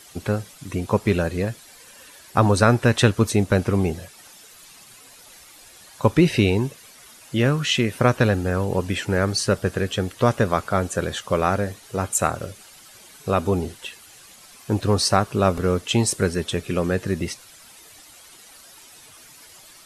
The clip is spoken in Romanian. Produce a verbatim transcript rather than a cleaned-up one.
din copilărie, amuzantă cel puțin pentru mine. Copii fiind, eu și fratele meu obișnuiam să petrecem toate vacanțele școlare la țară, la bunici, într-un sat la vreo cincisprezece kilometri distanță.